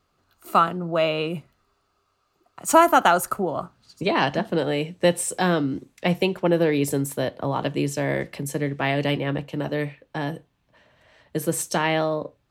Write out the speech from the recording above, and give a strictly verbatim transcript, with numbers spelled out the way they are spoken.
fun way. So I thought that was cool. Yeah, definitely. That's, um, I think one of the reasons that a lot of these are considered biodynamic and other uh, is the style